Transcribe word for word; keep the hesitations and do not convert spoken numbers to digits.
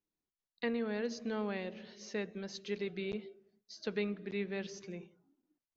"Anywhere's nowhere," said Miss Jellyby, stopping perversely.